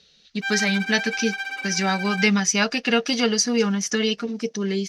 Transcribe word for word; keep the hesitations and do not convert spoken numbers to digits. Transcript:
Y pues hay un plato que pues yo hago demasiado, que creo que yo lo subí a una historia y como que tú le